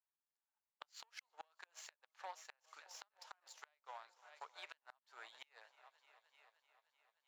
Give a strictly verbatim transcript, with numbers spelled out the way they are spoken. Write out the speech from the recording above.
A social worker said the process could sometimes drag on for even up to a year.